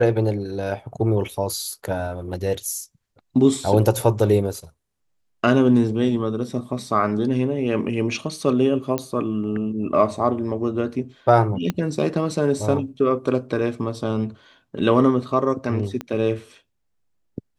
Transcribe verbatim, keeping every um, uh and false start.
الفرق بين الحكومي والخاص كمدارس، بص، او انت تفضل ايه مثلا؟ انا بالنسبه لي المدرسه الخاصه عندنا هنا هي هي مش خاصه، اللي هي الخاصه الاسعار اللي موجوده دلوقتي. هي فاهمك. كان ساعتها مثلا السنه اه. بتبقى ب تلات آلاف مثلا، لو انا متخرج كانت مم. ستة آلاف.